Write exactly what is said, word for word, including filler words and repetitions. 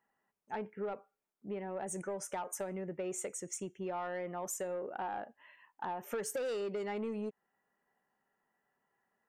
I grew up, you know, as a Girl Scout, so I knew the basics of C P R and also uh, uh, first aid, and I knew you